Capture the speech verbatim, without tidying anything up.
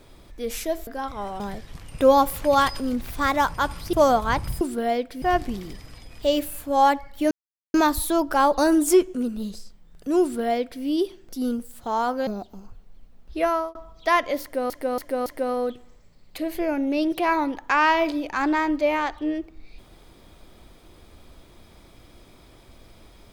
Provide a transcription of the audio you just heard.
Das Schiff geräumt. Da fährt mein Vater ab die Vorrat für Welt vorbei. He fährt immer so gau und sieht mich nicht. Nu Welt wie den Vogel. Jo, dat is gut, gut, gut, gut. Tüffel und Minka und all die anderen derten